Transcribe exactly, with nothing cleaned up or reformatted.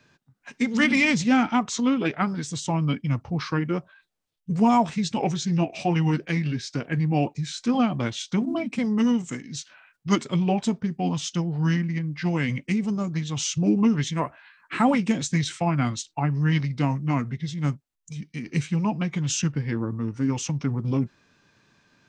It really is, yeah, absolutely. And it's the sign that, you know, Paul Schrader, while he's not obviously not Hollywood A-lister anymore, he's still out there, still making movies that a lot of people are still really enjoying, even though these are small movies. You know, how he gets these financed, I really don't know, because, you know, if you're not making a superhero movie or something with low